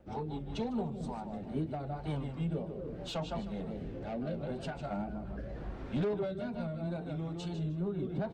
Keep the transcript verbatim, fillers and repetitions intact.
ဘုန်းကြီးကျိုးလုံးစွာနဲ့ဒေတာတင်ပြီးတော့ရှောက်တင်ခဲ့တယ်ဒါလည်းပဲချက်ခါဒီလိုပဲချက်ခါပြီးတော့ဒီလိုအခြေအနေမျိုးတွေ